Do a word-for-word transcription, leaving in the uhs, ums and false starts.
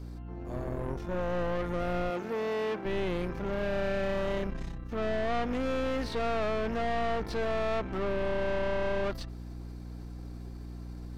Oh, for the living flame from his own altar brought,